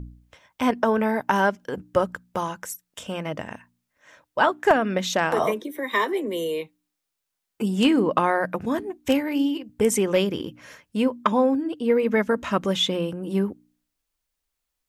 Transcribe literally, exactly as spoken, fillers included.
and owner of BookBox Canada. Welcome, Michelle. Well, thank you for having me. You are one very busy lady. You own Erie River Publishing. You